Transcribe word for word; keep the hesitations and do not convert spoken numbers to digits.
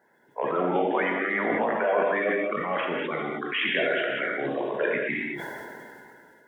Az Európai Unióban, de azért hasonlóan sikeresen megvoltak a deficit